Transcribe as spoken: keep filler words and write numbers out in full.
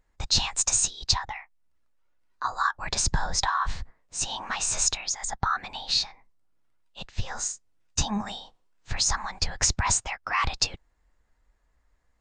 the chance to see each other. A lot were disposed off, seeing my sisters as abomination. It feels tingly for someone to express their gratitude.